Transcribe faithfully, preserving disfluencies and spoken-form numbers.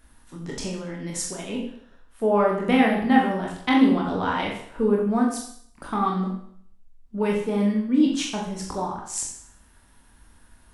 the tailor in this way, for the bear had never left anyone alive who had once come within reach of his claws.